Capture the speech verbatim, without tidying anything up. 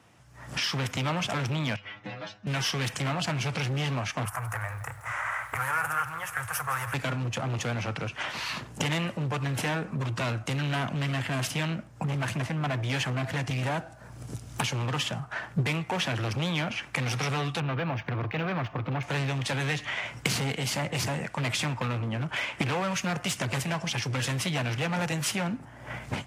subestimamos a los niños, nos subestimamos a nosotros mismos constantemente. Y voy a hablar de los niños, pero esto se podría aplicar mucho a muchos de nosotros. Tienen un potencial brutal, tienen una, una imaginación, una imaginación maravillosa, una creatividad asombrosa. Ven cosas los niños que nosotros los adultos no vemos. ¿Pero por qué no vemos? Porque hemos perdido muchas veces ese, esa, esa conexión con los niños, ¿no? Y luego vemos un artista que hace una cosa súper sencilla, nos llama la atención